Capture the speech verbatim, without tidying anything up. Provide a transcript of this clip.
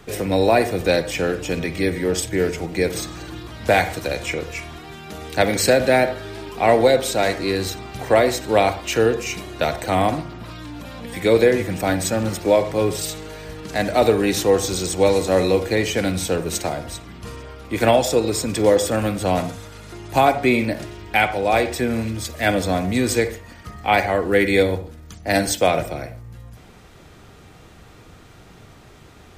from the life of that church and to give your spiritual gifts back to that church. Having said that, our website is christ rock church dot com. If you go there, you can find sermons, blog posts, and other resources, as well as our location and service times. You can also listen to our sermons on Podbean, Apple iTunes, Amazon Music, iHeartRadio, and Spotify.